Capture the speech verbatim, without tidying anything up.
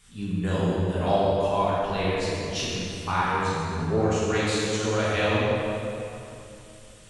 You know that all card players and chicken fighters and horse racers go to hell?